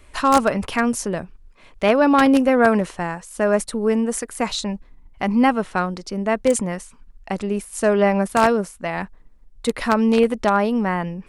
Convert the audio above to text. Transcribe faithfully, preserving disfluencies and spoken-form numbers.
Carver and Councillor. They were minding their own affairs so as to win the succession, and never found it in their business, at least so long as I was there, to come near the dying man.